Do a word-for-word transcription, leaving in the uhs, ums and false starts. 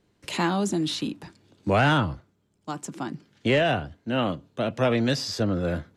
Cows and sheep. Wow. Lots of fun. Yeah. No, I probably missed some of the